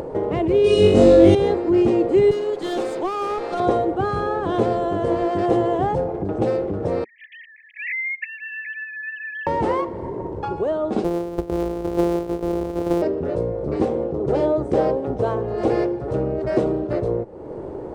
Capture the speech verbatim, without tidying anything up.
And even if we do just walk on by, the wells, the wells don't dry.